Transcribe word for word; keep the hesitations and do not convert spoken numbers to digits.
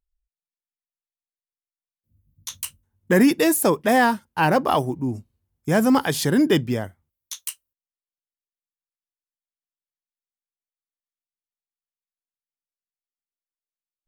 Ɗari ɗaya sau ɗaya a raba a huɗu ya zama ashirin da biyar.